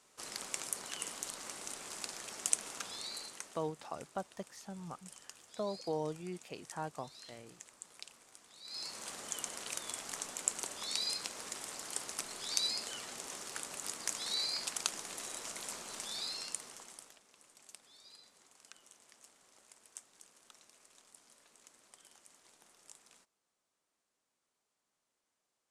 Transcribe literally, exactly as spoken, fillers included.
報台北的新聞多過於其他各地。